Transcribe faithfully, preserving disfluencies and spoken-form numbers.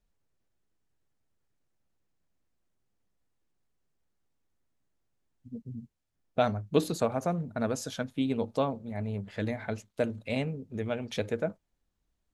فاهمك. بص صراحة أنا بس عشان في نقطة يعني مخليها حتى الآن دماغي متشتتة.